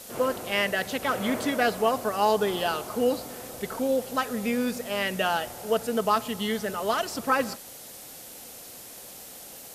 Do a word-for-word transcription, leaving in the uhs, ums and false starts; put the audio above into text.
Facebook, and uh, check out YouTube as well for all the uh, cool, the cool flight reviews and uh, what's in the box reviews and a lot of surprises.